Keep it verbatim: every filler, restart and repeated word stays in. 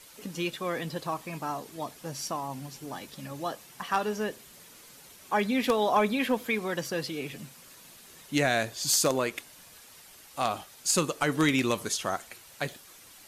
detour into talking about what the song was like. You know, what, how does it, our usual, our usual free word association. Yeah, so like, uh, so th- I really love this track. I,